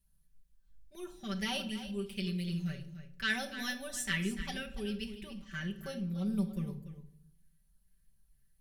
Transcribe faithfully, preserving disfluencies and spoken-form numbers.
মোৰ সদায় দিশবোৰ খেলিমেলি হয় কাৰণ মই মোৰ চাৰিওফালৰ পৰিৱেশটো ভালকৈ মন নকৰোঁ।